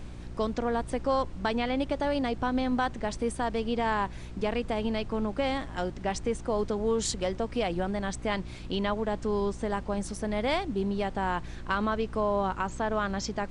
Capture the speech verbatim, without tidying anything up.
kontrolatzeko, baina lehenik eta behin aipamen bat Gasteiza begira jarrita egin nahiko nuke, Gasteizko autobus geltokia joan den astean inauguratu zelako hain zuzen ere, bi mila hamabiko azaroan hasitako